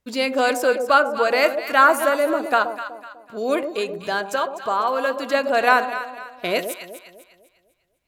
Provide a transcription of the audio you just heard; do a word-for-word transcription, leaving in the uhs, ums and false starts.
तुजें घर सोदपाक बरेच त्रास जाले म्हाका, पूण एकदांचो पावलो तुज्या घरांत, हेंच